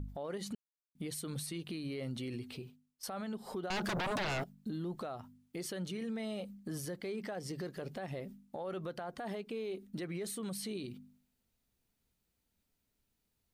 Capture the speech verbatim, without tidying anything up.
और इसने यीशु मसीह की ये अंजील लिखी। सामने खुदा का बंदा लूका इस अंजील में ज़कई का जिक्र करता है और बताता है कि जब यीशु मसीह